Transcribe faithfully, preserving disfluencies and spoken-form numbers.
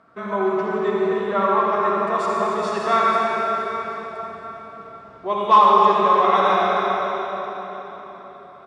موجود إلا وقد اتصف بصفاته، والله جل وعلا